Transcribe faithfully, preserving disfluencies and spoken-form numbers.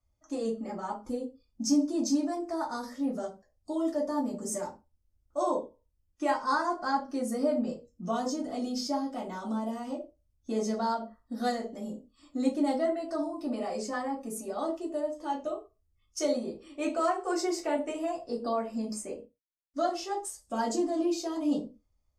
کہ ایک نواب تھے جن کے جیون کا آخری وقت کولکتہ میں گزرا۔ او کیا آپ آپ کے ذہن میں واجد علی شاہ کا نام آ رہا ہے؟ یہ جواب غلط نہیں، لیکن اگر میں کہوں کہ میرا اشارہ کسی اور کی طرف تھا تو چلیے ایک اور کوشش کرتے ہیں ایک اور ہنٹ سے۔ وہ شخص واجد علی شاہ نہیں